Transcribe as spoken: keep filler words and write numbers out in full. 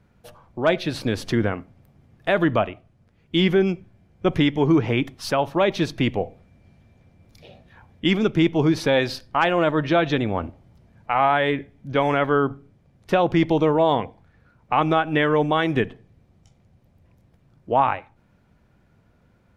righteousness to them. Everybody, even the people who hate self-righteous people. Even the people who says, I don't ever judge anyone. I don't ever tell people they're wrong. I'm not narrow-minded. Why?